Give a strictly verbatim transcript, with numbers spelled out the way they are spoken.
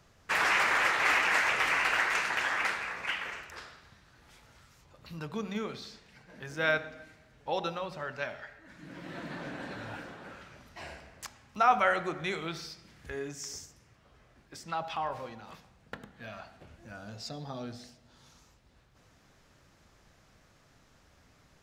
The good news is that all the notes are there. Not very good news is it's not powerful enough. Yeah, yeah, somehow it's